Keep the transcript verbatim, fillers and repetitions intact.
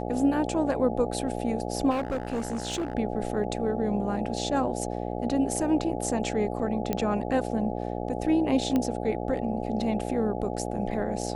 It was natural that where books were few, small bookcases should be preferred to a room lined with shelves, and in the seventeenth century, according to John Evelyn, the three nations of Great Britain contained fewer books than Paris.